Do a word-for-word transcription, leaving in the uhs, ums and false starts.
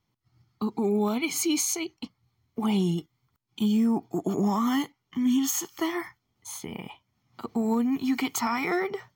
What does he say? Wait, you want me to sit there? Say. Wouldn't you get tired?